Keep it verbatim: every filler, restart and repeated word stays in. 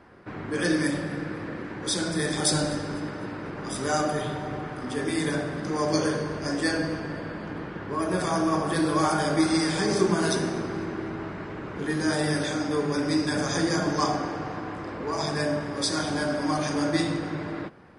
بعلمه وسمته الحسن، أخلاقه الجميلة، تواضعه الجم، وقد نفع الله جل وعلا به حيثما نزل، ولله الحمد والمنة، فحياه الله وأهلا وسهلا ومرحبا به.